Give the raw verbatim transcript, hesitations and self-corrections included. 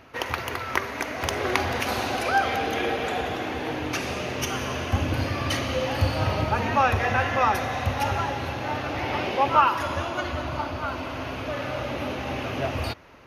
ninety-five, ninety-five. One back. Yeah.